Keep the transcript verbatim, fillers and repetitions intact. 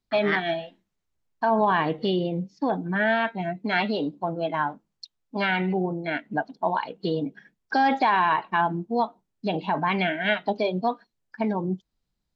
ใช่ไหมถวายเพลงส่วนมากนะนาเห็นคนเวลางานบุญน่ะแบบถวายเพลงก็จะทำพวกอย่างแถวบ้านนาก็จะเป็นพวกขนม